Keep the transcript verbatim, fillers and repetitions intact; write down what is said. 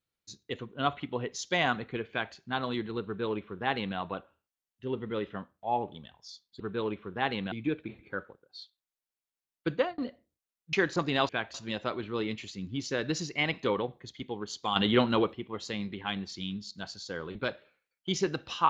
if enough people hit spam, it could affect not only your deliverability for that email, but deliverability from all emails. Deliverability for that email. You do have to be careful with this. But then he shared something else back to me I thought was really interesting. He said, this is anecdotal because people responded. You don't know what people are saying behind the scenes necessarily. But he said the